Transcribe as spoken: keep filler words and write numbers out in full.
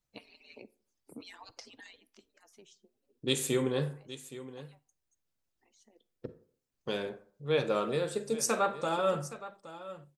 É, minha rotina aí de assistir De filme, né? De série. filme, né? É, é sério. É, verdade. A gente tem que se adaptar.